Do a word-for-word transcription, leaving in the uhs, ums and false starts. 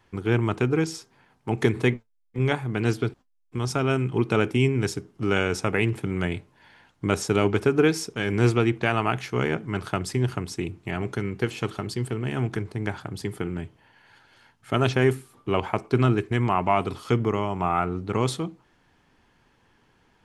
من غير ما تدرس ممكن تنجح بنسبة مثلا قول تلاتين ل سبعين في المية. بس لو بتدرس النسبة دي بتعلى معاك شوية من خمسين لخمسين، يعني ممكن تفشل خمسين في المية ممكن تنجح خمسين في المية. فأنا شايف لو حطينا الاتنين مع بعض، الخبرة مع الدراسة،